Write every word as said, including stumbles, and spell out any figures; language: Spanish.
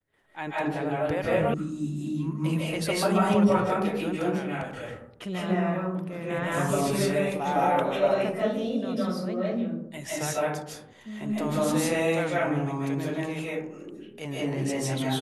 a entrenar al perro y, y eso es más importante que yo entrenar al perro. Claro, porque nadie, claro, claro. No su dueño. Exacto. Entonces, claro, en el momento en el que en, en, en, en